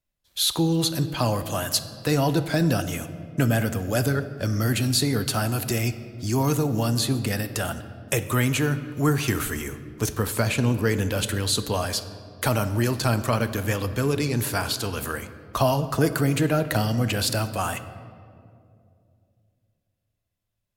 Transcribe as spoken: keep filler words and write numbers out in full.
Schools and power plants, they all depend on you. No matter the weather, emergency, or time of day, you're the ones who get it done. At Grainger, we're here for you with professional-grade industrial supplies. Count on real-time product availability and fast delivery. Call, click Grainger dot com, or just stop by.